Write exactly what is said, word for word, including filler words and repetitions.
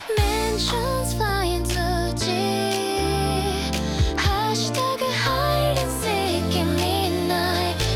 Mansions fly into